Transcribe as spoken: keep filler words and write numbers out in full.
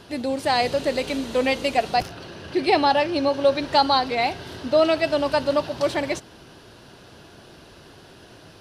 इतनी दूर से आए तो थे लेकिन डोनेट नहीं कर पाए क्योंकि हमारा हीमोग्लोबिन कम आ गया है। दोनों के दोनों का दोनों कुपोषण के